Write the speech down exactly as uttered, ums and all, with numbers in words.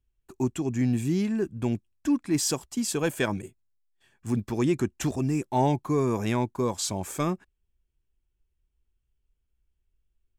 autour d'une ville dont toutes les sorties seraient fermées. Vous ne pourriez que tourner encore et encore sans fin